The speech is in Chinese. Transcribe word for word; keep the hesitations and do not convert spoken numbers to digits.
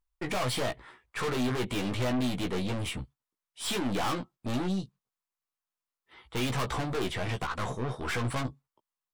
赵县出了一位顶天立地的英雄，姓杨名义。这一套通背全是打得虎虎生风，